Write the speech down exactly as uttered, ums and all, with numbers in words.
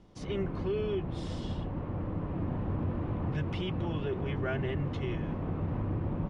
This includes the people that we run into